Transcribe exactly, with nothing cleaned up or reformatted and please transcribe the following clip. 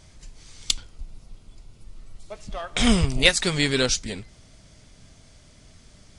Jetzt können wir wieder spielen.